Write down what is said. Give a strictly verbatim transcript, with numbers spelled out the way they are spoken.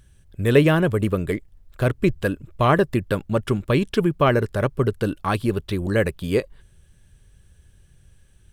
நிலையான வடிவங்கள், கற்பித்தல், பாடத்திட்டம் மற்றும் பயிற்றுவிப்பாளர் தரப்படுத்தல் ஆகியவற்றை உள்ளடக்கிய